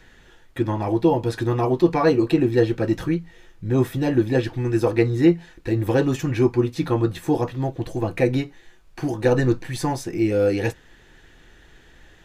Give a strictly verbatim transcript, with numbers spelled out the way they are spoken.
que dans Naruto, hein, parce que dans Naruto, pareil, ok, le village n'est pas détruit, mais au final, le village est complètement désorganisé. T'as une vraie notion de géopolitique en mode il faut rapidement qu'on trouve un Kage pour garder notre puissance et euh, il reste.